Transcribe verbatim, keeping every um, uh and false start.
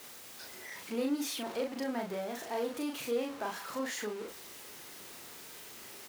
L'émission hebdomadaire a été créée par Cruchot.